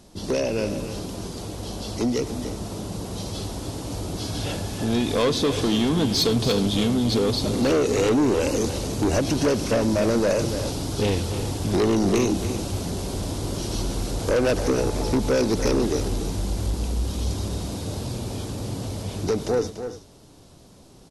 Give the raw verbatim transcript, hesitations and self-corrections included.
better injected. Also for humans, sometimes humans also. No, anyway, you have to get from another yeah. living being. One have to prepare the chemical. Then post, post.